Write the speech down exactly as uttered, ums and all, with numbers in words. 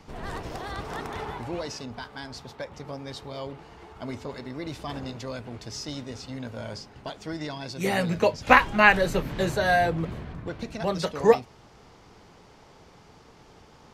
We've always seen Batman's perspective on this world, and we thought it'd be really fun and enjoyable to see this universe, but through the eyes of yeah, the we've got Batman as a as um. We're picking up one the of the story.